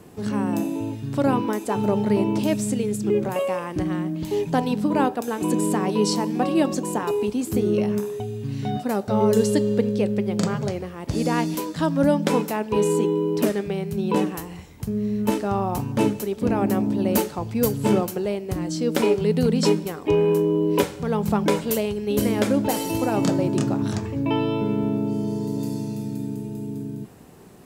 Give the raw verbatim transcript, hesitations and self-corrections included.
ค่ะพวกเรามาจากโรงเรียนเทพศิรินทร์สมุทรปราการนะคะตอนนี้พวกเรากำลังศึกษาอยู่ชั้นมัธยมศึกษาปีที่สี่ค่ะพวกเราก็รู้สึกเป็นเกียรติเป็นอย่างมากเลยนะคะที่ได้เข้ามาร่วมโครงการมิวสิกทัวร์นาเมนต์นี้นะคะก็วันนี้พวกเรานำเพลงของพี่วงฟลอมมาเล่นนะคะชื่อเพลงฤดูที่ฉันเหงามาลองฟังเพลงนี้ในรูปแบบของพวกเรากันเลยดีกว่าค่ะ